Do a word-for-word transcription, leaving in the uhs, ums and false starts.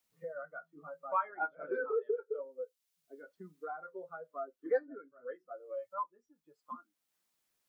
Here, I got two high fives. Fiery I got two radical high fives. You guys are doing great, by the way. No, this is just fun.